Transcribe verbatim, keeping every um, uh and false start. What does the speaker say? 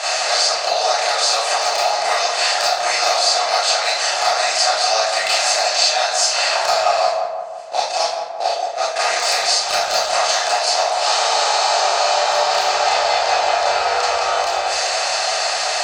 Simple like ourselves from the whole world that we love so much. I mean, how many times in life do you get that chance? Uh, oh, oh, oh, that pretty things, that, that project also.